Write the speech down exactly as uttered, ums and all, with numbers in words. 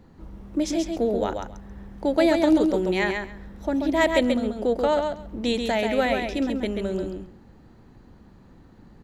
ไม่ใช่กูอ่ะกูก็ยังต้องอยู่ตรงเนี้ยคนที่ได้เป็นมึงกูก็ดีใจด้วยที่มันเป็นมึง